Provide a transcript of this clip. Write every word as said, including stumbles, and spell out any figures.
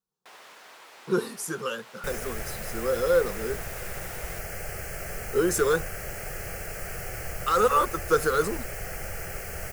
Oui, c'est vrai, tu as raison là-dessus, c'est vrai, ouais, non, mais oui. Oui, c'est vrai. Ah non, non, tu as tout à fait raison.